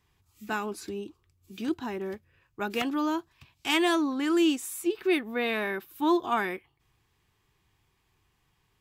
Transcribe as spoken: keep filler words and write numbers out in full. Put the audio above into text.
Bounsweet, Dewpider, Rogandrilla, and a Lily Secret Rare Full Art.